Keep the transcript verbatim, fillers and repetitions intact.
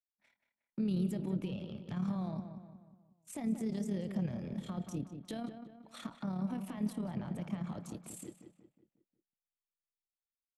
迷这部电影，然后甚至就是可能好几就好呃会翻出来，然后再看好几次。